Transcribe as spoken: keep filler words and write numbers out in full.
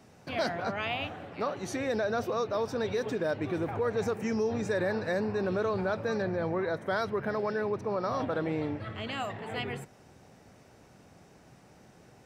Here, all right? No, you see, and that's what I was going to get to that, because of course there's a few movies that end, end in the middle of nothing, and, and we're, as fans, we're kind of wondering what's going on, but I mean... I know, because I'm...